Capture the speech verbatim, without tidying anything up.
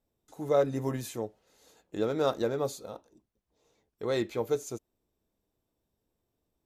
Où va l'évolution. Et il y a même un, il y a même un, un- et ouais, et puis en fait, ça